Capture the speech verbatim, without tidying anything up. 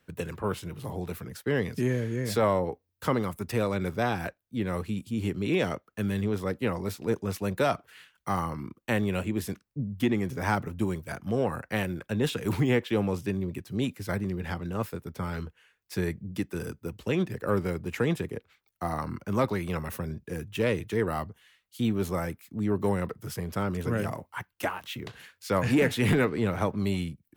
but then in person it was a whole different experience. Yeah, yeah. So coming off the tail end of that, you know, he he hit me up, and then he was like, you know, let's let's link up. Um, and, you know, he was in, getting into the habit of doing that more. And initially, we actually almost didn't even get to meet because I didn't even have enough at the time to get the the plane ticket or the, the train ticket. Um, and luckily, you know, my friend uh, Jay, J-Rob, he was like, we were going up at the same time. He's like, right. yo, I got you. So he actually ended up, you know, helping me